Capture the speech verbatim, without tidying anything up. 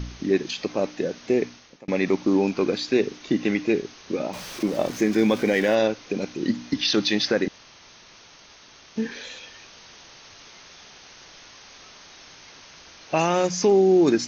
家でちょっとパッてやって、たまに録音とかして聞いてみて、うわ、うわ、全然うまくないなーってなって意気消沈したり。ああ、そうです